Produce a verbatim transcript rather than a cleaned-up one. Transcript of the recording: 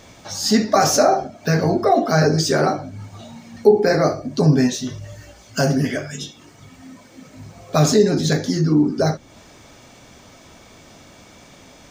Si passa, pega o calcaia do Ceará ou pega o Tombense lá de Minas Gerais. Passei notícia aqui do, da